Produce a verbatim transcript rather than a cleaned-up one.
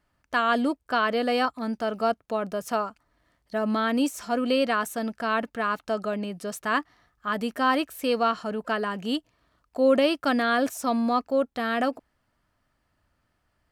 तालुक कार्यालयअन्तर्गत पर्दछ र मानिसहरूले रासन कार्ड प्राप्त गर्ने जस्ता आधिकारिक सेवाहरूका लागि कोडैकनालसम्मको टाढाको